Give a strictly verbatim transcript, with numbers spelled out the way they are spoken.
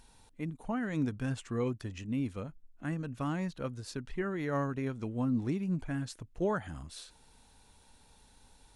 Inquiring the best road to Geneva, I am advised of the superiority of the one leading past the poorhouse.